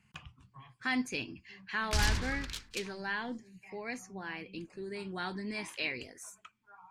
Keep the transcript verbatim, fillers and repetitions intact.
Hunting, however, is allowed forest-wide, including wilderness areas.